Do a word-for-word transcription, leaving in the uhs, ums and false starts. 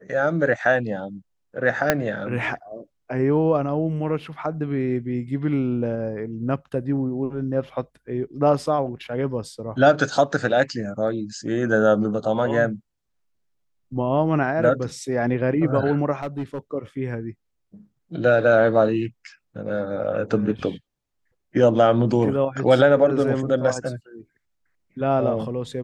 يا عم ريحان يا عم. ريحان يا عم. ريح... ايوه، انا اول مره اشوف حد بي... بيجيب ال... النبته دي ويقول ان هي بتحط. أيوه. لا صعب، مش عاجبها الصراحه. لا بتتحط في الاكل يا ريس، ايه ده ده بيبقى طعمها اه، جامد. ما اه ما انا لا عارف، ت- بس يعني غريبه اول مره حد يفكر فيها دي. لا لا عيب عليك. انا طب الطب. ماشي. يلا يا عم دورك. كده واحد ولا انا صفر برضو زي ما المفروض انت، ان واحد اسال؟ صفر لا لا اه. خلاص يا